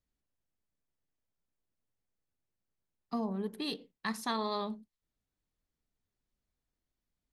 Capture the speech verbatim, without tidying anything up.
Oh, Lutfi asal